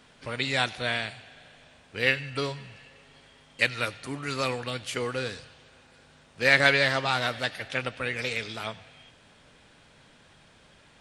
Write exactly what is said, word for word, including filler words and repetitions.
பணியாற்ற வேண்டும் என்ற தூண்டுதல் உணர்ச்சியோடு வேக வேகமாக அந்த கட்டடப் பணிகளை எல்லாம்